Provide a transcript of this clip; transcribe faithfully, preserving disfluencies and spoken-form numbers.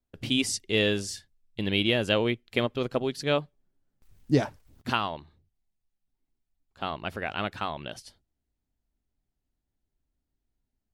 The piece is in the media. Is that what we came up with a couple weeks ago? Yeah. Column. Column. I forgot. I'm a columnist.